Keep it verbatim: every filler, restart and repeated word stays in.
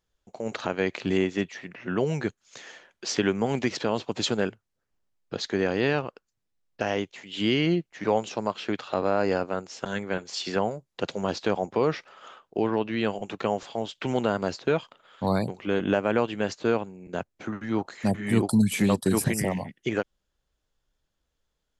rencontre avec les études longues, c'est le manque d'expérience professionnelle. Parce que derrière, tu as étudié, tu rentres sur le marché du travail à vingt-cinq, vingt-six ans, tu as ton master en poche. Aujourd'hui, en en tout cas en France, tout le monde a un master. Ouais. Donc le- la valeur du master n'a plus N'a plus aucune, aucune n'a utilité, plus aucune, sincèrement.